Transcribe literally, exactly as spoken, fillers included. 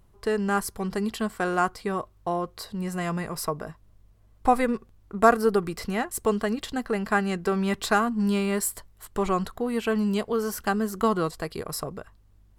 na spontaniczne fellatio od nieznajomej osoby. Powiem bardzo dobitnie, spontaniczne klękanie do miecza nie jest w porządku, jeżeli nie uzyskamy zgody od takiej osoby.